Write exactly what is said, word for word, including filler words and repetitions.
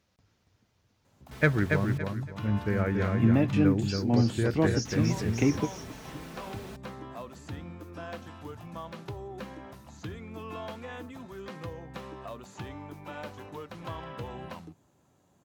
Everyone, Everyone when they are young, imagined knows monstrosities capable. How to sing the magic word mambo. Sing along and you will know how to sing the magic word mambo.